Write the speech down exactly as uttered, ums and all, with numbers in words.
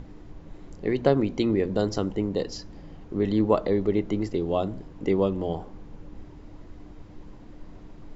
Every time we think we have done something that's really what everybody thinks they want, they want more.